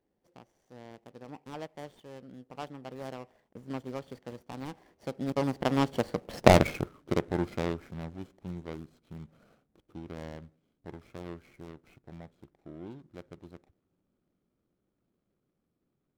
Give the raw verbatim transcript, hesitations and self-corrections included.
tak wiadomo, ale też poważną barierą w możliwości skorzystania są niepełnosprawności osób starszych, które poruszają się na wózku inwalidzkim, które poruszają się przy pomocy kół, dlatego zakup